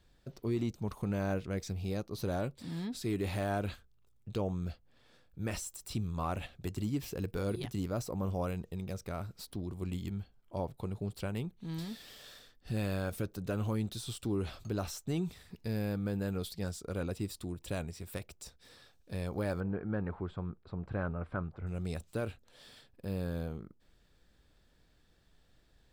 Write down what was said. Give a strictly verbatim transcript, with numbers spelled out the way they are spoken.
och elitmotionärverksamhet och sådär, mm. så är det här de mest timmar bedrivs eller bör yeah. bedrivas om man har en, en ganska stor volym av konditionsträning. Mm. Eh, för att den har ju inte så stor belastning eh, men ändå ganska relativt stor träningseffekt. Eh, och även människor som, som tränar femtonhundra meter eh,